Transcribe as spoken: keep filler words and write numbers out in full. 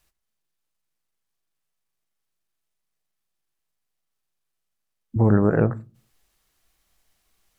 Volver.